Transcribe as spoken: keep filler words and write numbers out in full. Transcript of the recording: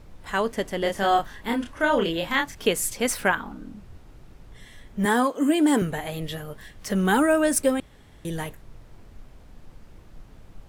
pouted a little, and Crowley had kissed his frown. "Now remember, Angel, tomorrow is going to be like